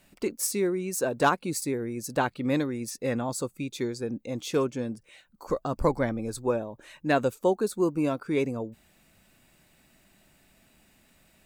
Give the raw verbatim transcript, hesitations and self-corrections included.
series, uh, docu-series, documentaries, and also features and, and children's uh, programming as well. Now, the focus will be on creating a